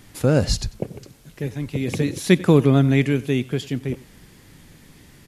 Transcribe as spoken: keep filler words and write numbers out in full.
first. Okay, thank you. Yes, it's Sid Caudle. I'm leader of the Christian People.